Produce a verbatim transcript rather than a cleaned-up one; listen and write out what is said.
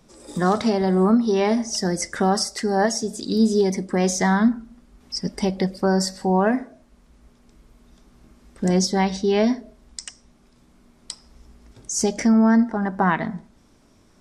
rotate the room here so it's close to us, it's easier to place on. So take the first four, place right here, second one from the bottom,